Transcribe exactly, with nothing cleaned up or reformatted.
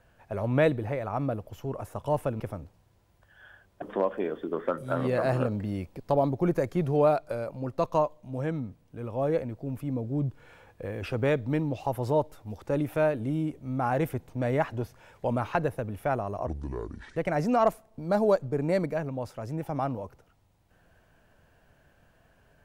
العمال بالهيئة العامة لقصور الثقافة. كيف فندم؟ صباح الخير يا استاذ وسام. يا اهلا بيك. طبعا بكل تاكيد هو ملتقى مهم للغايه ان يكون فيه موجود شباب من محافظات مختلفه لمعرفه ما يحدث وما حدث بالفعل على ارض العريش. لكن عايزين نعرف ما هو برنامج اهل مصر، عايزين نفهم عنه اكتر.